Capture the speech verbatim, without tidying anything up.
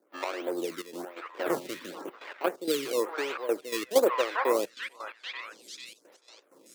mine a little bit more. Actually, uh, things like the telephone,